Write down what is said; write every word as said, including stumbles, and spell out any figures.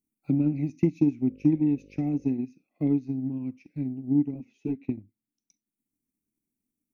Among his teachers were Julius Chazes, Ozan March, and Rudolf Serkin.